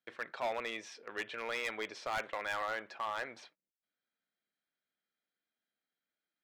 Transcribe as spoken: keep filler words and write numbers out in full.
different colonies originally, and we decided on our own times.